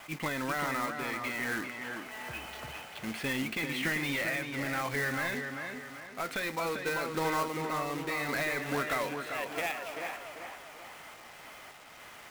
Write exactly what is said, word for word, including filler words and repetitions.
He playing around out there getting hurt. I'm saying, you can't be straining your abdomen out here, man. I'll tell you about that, doing all them um, damn ab workouts.